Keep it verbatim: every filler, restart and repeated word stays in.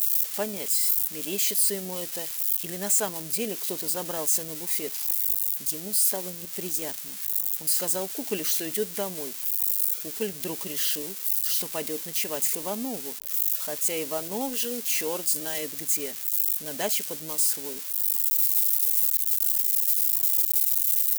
понять, мерещится ему это, или на самом деле кто-то забрался на буфет. Ему стало неприятно. Он сказал Куколе, что идет домой. Куколь вдруг решил, что пойдет ночевать к Иванову, хотя Иванов жил черт знает где, на даче под Москвой.